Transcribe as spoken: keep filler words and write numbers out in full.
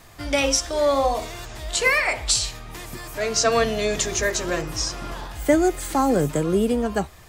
Sunday school. Church. Bring someone new to church events. Philip followed the leading of the